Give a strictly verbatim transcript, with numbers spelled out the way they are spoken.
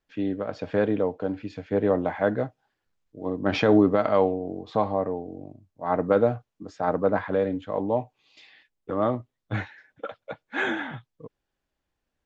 في بقى سفاري لو كان في سفاري ولا حاجة، ومشاوي بقى وسهر و... وعربدة، بس عربدة حلال إن شاء الله. تمام.